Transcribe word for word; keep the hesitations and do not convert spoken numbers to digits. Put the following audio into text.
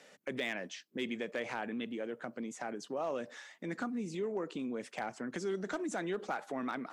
advantage maybe that they had and maybe other companies had as well. And the companies you're working with, Catherine, because the companies on your platform, I'm